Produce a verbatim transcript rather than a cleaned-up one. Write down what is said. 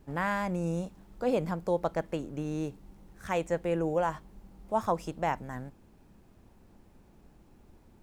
หน้านี้ก็เห็นทำตัวปกติดีใครจะไปรู้ล่ะว่าเขาคิดแบบนั้น